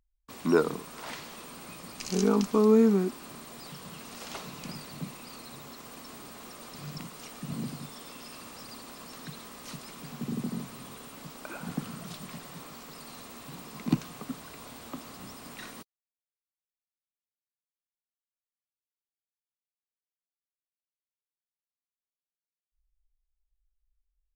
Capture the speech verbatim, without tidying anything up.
No. I don't believe it.